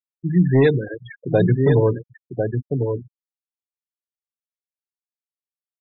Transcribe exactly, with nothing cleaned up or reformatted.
viver, né? Dificuldade econômica, dificuldade econômica.